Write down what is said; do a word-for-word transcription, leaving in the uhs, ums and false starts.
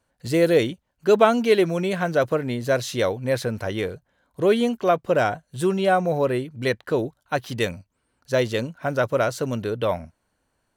जेरै गोबां गेलेमुनि हान्जाफोरनि जार्सियाव नेरसोन थायो, रयिं क्लाबफोरा जुनिया महरै ब्लेडखौ आखिदों, जायजों हान्जाफोरा सोमोन्दो दं।